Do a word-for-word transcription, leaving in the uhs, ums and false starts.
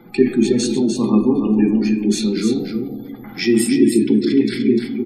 Quelques instants auparavant, dans l'évangile de Saint Jean, Jésus était entré